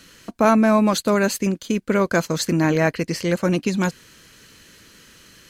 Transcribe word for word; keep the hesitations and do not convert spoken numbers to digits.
Πάμε όμως τώρα στην Κύπρο, καθώς στην άλλη άκρη της τηλεφωνικής μας